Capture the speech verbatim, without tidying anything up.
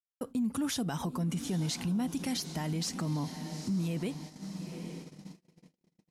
incluso bajo condiciones climáticas tales como nieve,